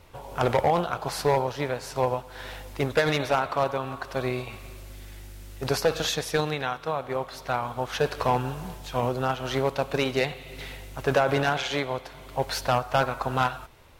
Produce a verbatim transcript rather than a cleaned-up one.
Alebo on ako slovo, živé slovo, tým pevným základom, ktorý je dostatočne silný na to, aby obstál vo všetkom, čo do nášho života príde, a teda aby náš život obstal tak, ako má.